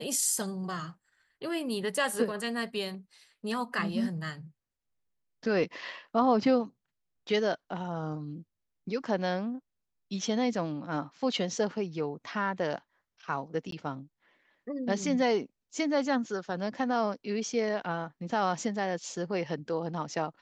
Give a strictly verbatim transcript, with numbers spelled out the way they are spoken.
一生吧，因为你的价值观在那边，你要改也很难。对，然后我就觉得，嗯，有可能以前那种啊父权社会有它的好的地方，呃，现嗯在现在这样子，反正看到有一些啊，你知道啊，现在的词汇很多，很好笑，